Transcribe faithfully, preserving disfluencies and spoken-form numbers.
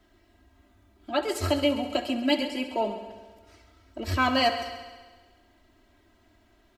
غادي تخليوه هكا كما قلت لكم الخليط